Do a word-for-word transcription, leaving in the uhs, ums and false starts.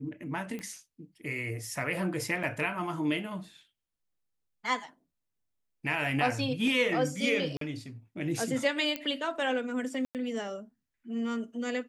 Matrix, eh, ¿sabés aunque sea la trama más o menos? Nada. Nada de O nada. sí, o Bien, sí, bien, me- buenísimo, o sí buenísimo. se me ha explicado, pero a lo mejor se me ha olvidado. No, no le